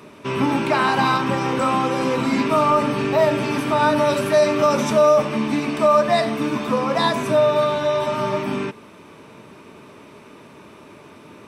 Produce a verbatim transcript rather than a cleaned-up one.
Un caramelo de limón en mis manos tengo yo y con él tu corazón.